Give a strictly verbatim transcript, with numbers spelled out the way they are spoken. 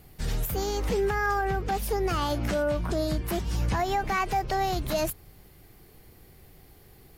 City mau rubah sunai guru kuiti, oh you got to do it just.